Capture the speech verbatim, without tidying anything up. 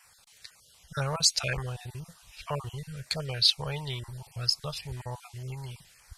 There was a time when, for me, a commerce winning was nothing more than winning.